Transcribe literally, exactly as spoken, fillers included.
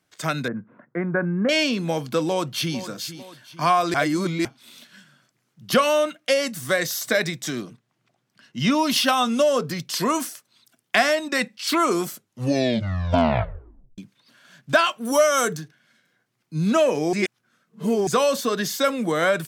Standing in the name of the Lord Jesus. Lord Jesus. Hallelujah. John eight verse thirty-two. You shall know the truth, and the truth will. That word know is also the same word